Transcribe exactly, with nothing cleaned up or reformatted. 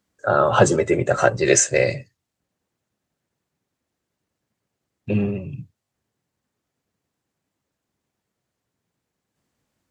あの、始めてみた感じですね。うん。